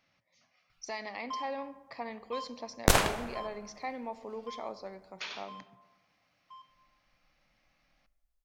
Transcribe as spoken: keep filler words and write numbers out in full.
Seine Einteilung kann in Größenklassen erfolgen, die allerdings keine morphologische Aussagekraft haben.